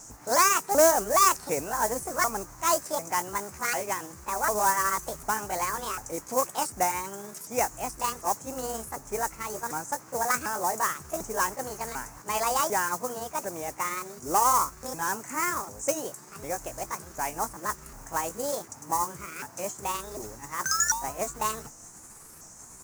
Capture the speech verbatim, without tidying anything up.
แรกเริ่มแรกเห็นเราจะรู้สึกว่ามันใกล้เคียงกันมันคล้ายกันแต่ว่าเวลาติดตั้งไปแล้วเนี่ยไอ้พวก S แดงเทียบ S แดงออฟที่มีสักชิ้นราคาอยู่ประมาณสักตัวละห้าร้อยบาทซึ่งที่ร้านก็มีจำหน่ายในระยะยาวพวกนี้ก็จะมีอาการล่อน้ำข้าวซีดอันนี้ก็เก็บไว้ตัดสินใจเนาะสำหรับใครที่มองหา S แดงอยู่นะครับแต่ S แดง